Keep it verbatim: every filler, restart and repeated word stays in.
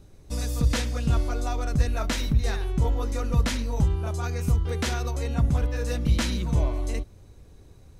Me sostengo en la palabra de la Biblia, como Dios lo dijo, la paga de esos pecados es la muerte de mi hijo.